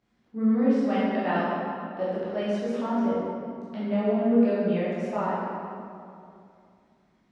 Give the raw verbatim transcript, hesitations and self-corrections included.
Rumours went about that the place was haunted, and no one would go near the spot.